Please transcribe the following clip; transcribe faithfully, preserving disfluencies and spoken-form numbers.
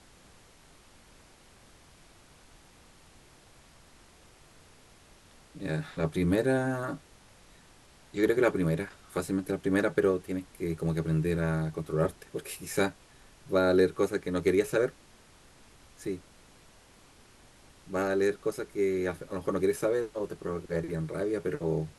Ya, la primera, yo creo que la primera, fácilmente la primera, pero tienes que como que aprender a controlarte, porque quizás va a leer cosas que no querías saber. Sí, va a leer cosas que a a lo mejor no quieres saber o te provocarían rabia, pero